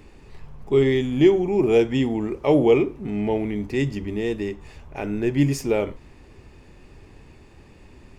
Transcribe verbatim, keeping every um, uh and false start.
koye lewru rabiul awwal mawninte jibinede annabi l'islam